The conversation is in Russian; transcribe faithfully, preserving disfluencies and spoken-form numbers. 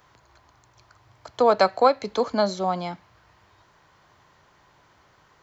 кто такой петух на зоне